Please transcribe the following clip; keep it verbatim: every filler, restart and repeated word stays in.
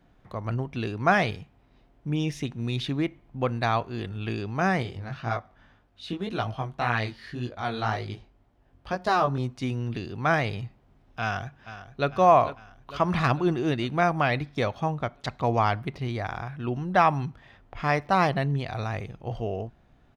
กว่ามนุษย์หรือไม่มีสิ่งมีชีวิตบนดาวอื่นหรือไม่นะครับชีวิตหลังความตายคืออะไรพระเจ้ามีจริงหรือไม่อ่าแล้วก็คำถามอื่นๆอีกมากมายที่เกี่ยวข้องกับจักรวาลวิทยาหลุมดำภายใต้นั้นมีอะไรโอ้โห